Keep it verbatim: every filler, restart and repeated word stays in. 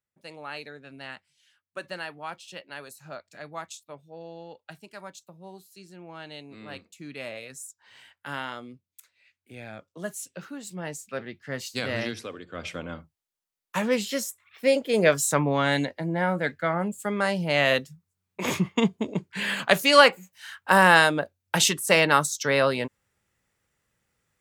something lighter than that. But then I watched it and I was hooked. I watched the whole, I think I watched the whole season one in mm. like two days. Um, yeah. Let's, who's my celebrity crush today? Yeah, who's your celebrity crush right now? I was just thinking of someone and now they're gone from my head. I feel like um, I should say an Australian.